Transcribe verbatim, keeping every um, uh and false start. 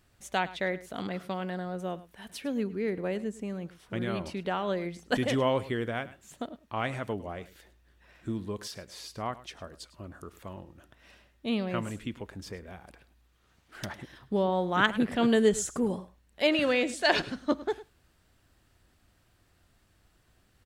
stock charts on my phone, and I was all, that's really weird. Why is it saying like forty-two dollars? Did you all hear that? So, I have a wife who looks at stock charts on her phone. Anyways. How many people can say that? Right. Well, a lot who come to this school. Anyway, so